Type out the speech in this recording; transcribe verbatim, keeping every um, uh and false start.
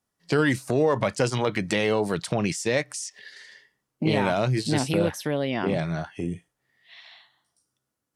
thirty-four, but doesn't look a day over twenty-six. You yeah. know, he's just. No, he uh, looks really young. Yeah, no, he.